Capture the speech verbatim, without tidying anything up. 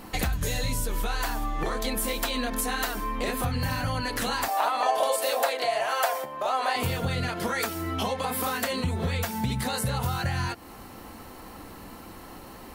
I barely survive, working, taking up time. If I'm not on the clock, I'ma post it with that arm. Bow my head when I pray, hope I find a new way, because the heart I